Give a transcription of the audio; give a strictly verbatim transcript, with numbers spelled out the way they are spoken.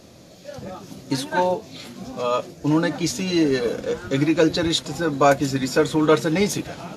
इसको आ, उन्होंने किसी एग्रीकल्चरिस्ट से बाकी रिसर्च होल्डर से नहीं सीखा।